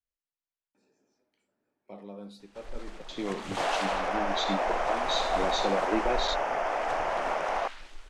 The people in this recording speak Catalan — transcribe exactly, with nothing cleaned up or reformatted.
Per la densitat d'habitació i els moviments importants a les seves ribes.